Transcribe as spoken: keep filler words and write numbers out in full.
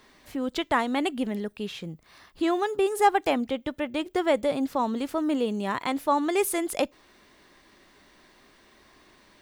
future time and a given location. Human beings have attempted to predict the weather informally for millennia and formally since it